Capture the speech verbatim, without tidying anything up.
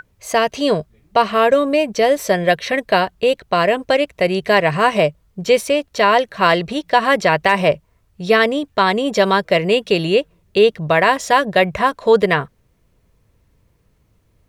साथियों, पहाड़ों में जल संरक्षण का एक पारंपरिक तरीका रहा है, जिसे चाल खाल भी कहा जाता है, यानी पानी जमा करने के लिए एक बड़ा सा गड्ढा खोदना।